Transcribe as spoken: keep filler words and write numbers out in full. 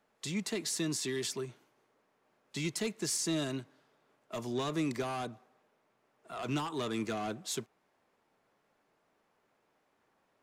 Do you take sin seriously? Do you take the sin of loving God, of not loving God?